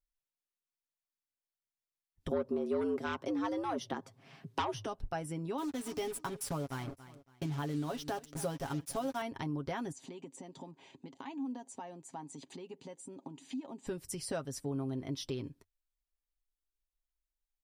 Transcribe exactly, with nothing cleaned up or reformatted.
Droht Millionengrab in Halle-Neustadt. Baustopp bei Seniorenresidenz am Zollrhein. In Halle-Neustadt sollte am Zollrhein ein modernes Pflegezentrum mit hundertzweiundzwanzig Pflegeplätzen und vierundfünfzig Servicewohnungen entstehen.